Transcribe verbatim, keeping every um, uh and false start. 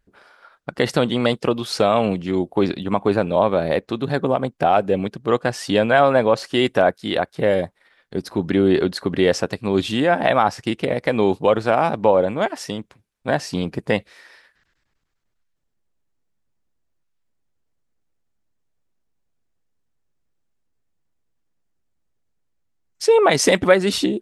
A questão de uma introdução de, o coisa, de uma coisa nova é tudo regulamentado, é muito burocracia, não é um negócio que tá aqui, aqui é eu descobri, eu descobri essa tecnologia, é massa, aqui que é, que é novo, bora usar, bora. Não é assim, pô. Não é assim, que tem. Sim, mas sempre vai existir.